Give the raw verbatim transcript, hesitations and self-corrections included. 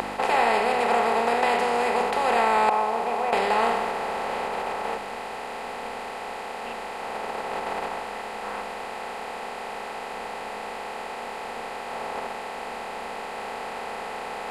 Ok, quindi proprio come metodo di cottura usi quella?